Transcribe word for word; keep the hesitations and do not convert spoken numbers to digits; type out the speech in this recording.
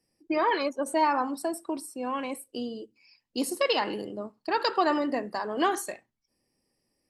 Excursiones, o sea, vamos a excursiones y, y eso sería lindo. Creo que podemos intentarlo, no sé.